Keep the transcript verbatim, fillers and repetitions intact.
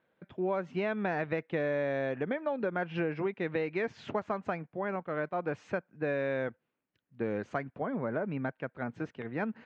Troisième avec euh, le même nombre de matchs joués que Vegas, soixante-cinq points, donc un retard de, sept, de, de cinq points. Voilà, mes maths quatre trente-six qui reviennent.